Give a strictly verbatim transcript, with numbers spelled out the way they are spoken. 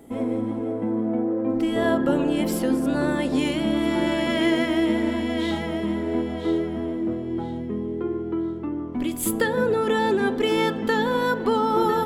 Ты обо мне все знаешь, предстану рано пред тобой.